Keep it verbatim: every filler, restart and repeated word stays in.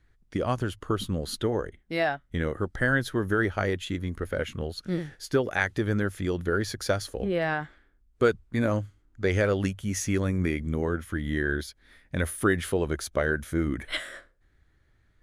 the author's personal story. Yeah. You know, her parents were very high-achieving professionals, mm. still active in their field, very successful. Yeah. But, you know, they had a leaky ceiling they ignored for years and a fridge full of expired food.